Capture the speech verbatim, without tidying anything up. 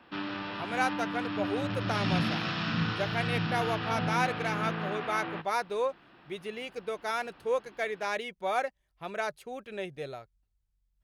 हमरा तखन बहुत तामस आयल जखन एकटा वफादार ग्राहक होयबाक बादो बिजलीक दोकान थोक खरीदारी पर हमरा छूट नहि देलक।